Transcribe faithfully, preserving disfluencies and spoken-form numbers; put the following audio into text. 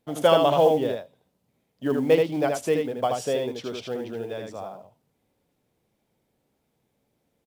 haven't found my home yet. You're making that statement by saying that you're a stranger and an exile.